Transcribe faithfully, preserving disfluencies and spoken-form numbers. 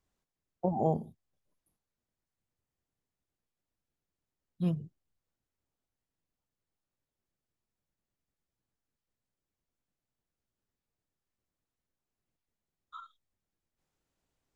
어, 어. 응.